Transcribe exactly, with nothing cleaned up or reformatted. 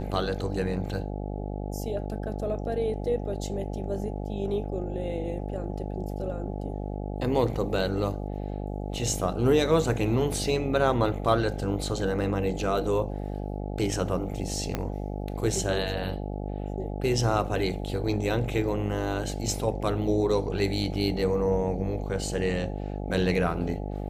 pallet ovviamente. Sì, attaccato alla parete, poi ci metti i vasettini con le piante penzolanti. È molto bello, ci sta. L'unica cosa che non sembra, ma il pallet, non so se l'hai mai maneggiato, pesa tantissimo. Questa è... pesa parecchio, quindi anche con uh, i stop al muro, le viti devono comunque essere belle grandi.